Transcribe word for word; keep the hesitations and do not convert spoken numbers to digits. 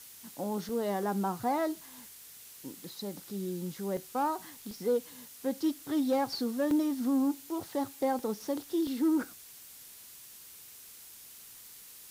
On jouait à la marelle. Celle qui ne jouait pas disait « Petite prière, souvenez-vous, pour faire perdre celle qui joue ».